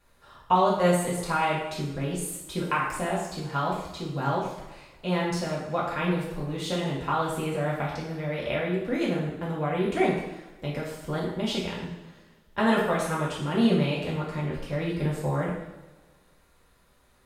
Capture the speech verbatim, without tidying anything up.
All of this is tied to race, to access, to health, to wealth, and to what kind of pollution and policies are affecting the very air you breathe and, and the water you drink. Think of Flint, Michigan. And then, of course, how much money you make and what kind of care you can afford.